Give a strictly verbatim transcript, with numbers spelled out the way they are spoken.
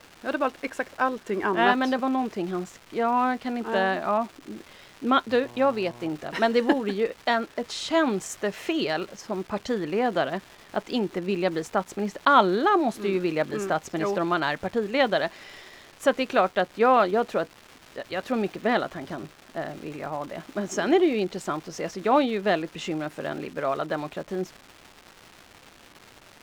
Ja, det var exakt allting annat. Nej, men det var någonting han... Jag kan inte... Mm. Ja. Ma, du, jag vet inte. Men det vore ju en, ett tjänstefel som partiledare att inte vilja bli statsminister. Alla måste ju vilja bli statsminister mm. om man är partiledare. Så att det är klart att jag, jag tror att jag tror mycket väl att han kan eh, vilja ha det. Men sen är det ju intressant att se. Alltså jag är ju väldigt bekymrad för den liberala demokratins